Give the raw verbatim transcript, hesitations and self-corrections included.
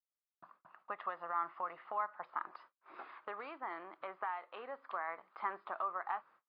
which was around forty-four percent. The reason is that eta squared tends to overestimate